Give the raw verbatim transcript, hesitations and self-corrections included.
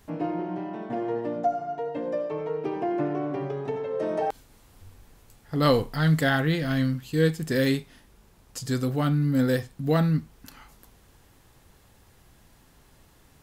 Hello, I'm Gary. I'm here today to do the one minute one